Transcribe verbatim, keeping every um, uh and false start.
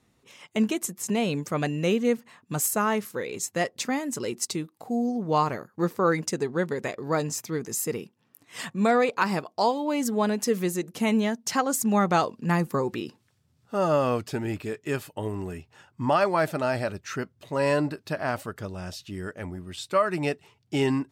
and gets its name from a native Maasai phrase that translates to cool water, referring to the river that runs through the city. Murray, I have always wanted to visit Kenya. Tell us more about Nairobi. Oh, Tamika, if only. My wife and I had a trip planned to Africa last year, and we were starting it in